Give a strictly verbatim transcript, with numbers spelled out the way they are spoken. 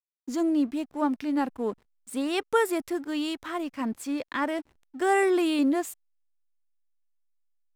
जोंनि भेकुवाम क्लिनारखौ जेबो जेथो गैयै फारिखान्थि आरो गोरलैयैनो